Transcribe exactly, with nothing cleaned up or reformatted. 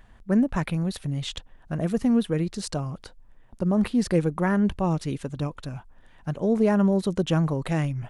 When the packing was finished and everything was ready to start, the monkeys gave a grand party for the doctor, and all the animals of the jungle came.